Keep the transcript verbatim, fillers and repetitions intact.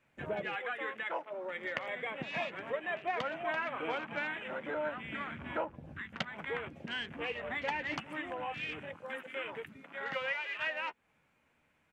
Yeah, I got your next hole right here. I got hey, run that back. Run it back. Run it back. Go. Hey, you're back. Here we go. They got you.